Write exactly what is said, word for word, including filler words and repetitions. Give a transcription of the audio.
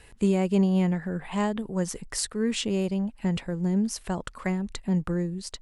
The agony in her head was excruciating, and her limbs felt cramped and bruised.